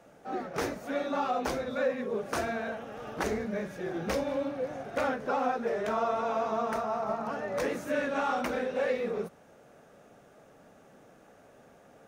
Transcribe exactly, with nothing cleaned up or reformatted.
इस्लाम लई हुसैन सिर नू कटा लिया इस्लाम लई